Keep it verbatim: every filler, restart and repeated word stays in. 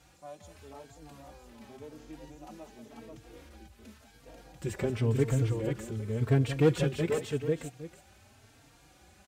falschen, falschen Herzen. Du würdest wieder den anders und anders Das kann schon wechseln, wechseln, gell? Du kannst Gadget, Gadget wechseln.